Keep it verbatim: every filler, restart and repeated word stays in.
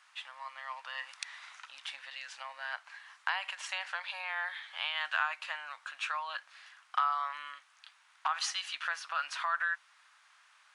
I'm on there all day, YouTube videos and all that. I can stand from here, and I can control it. Um, obviously, if you press the buttons harder,